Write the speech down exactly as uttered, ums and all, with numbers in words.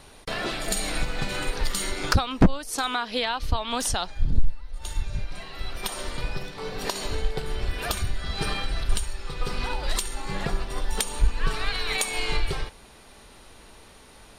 Campo San Maria Formosa.